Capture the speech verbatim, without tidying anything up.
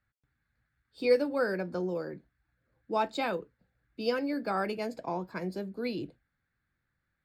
Hear the word of the Lord. Watch out. Be on your guard against all kinds of greed.